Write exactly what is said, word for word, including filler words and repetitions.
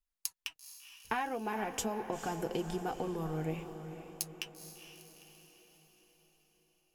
Aro maratong' okadho e gima oluorore.